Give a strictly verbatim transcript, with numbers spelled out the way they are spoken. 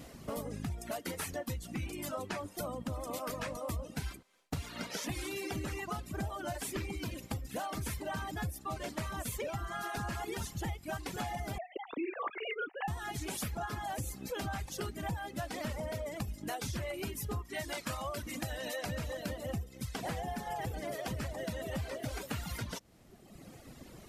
kad je sve već bilo gotovo. Život prolazi kao stranac pored nas, ja još čekam te. Tražiš spas, plaću Dragane, naše izgubljene godine.